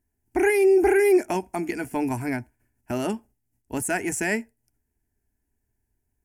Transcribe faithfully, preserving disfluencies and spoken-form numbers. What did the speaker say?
Bring, bring. Oh, I'm getting a phone call. Hang on. Hello? What's that you say?